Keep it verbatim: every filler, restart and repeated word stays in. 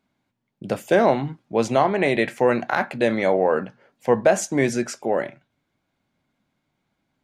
The film was nominated for an Academy Award for Best Music Scoring.